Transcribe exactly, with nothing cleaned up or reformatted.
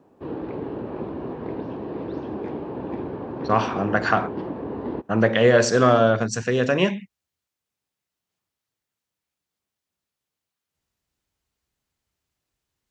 صح، عندك حق. عندك أي أسئلة فلسفية تانية؟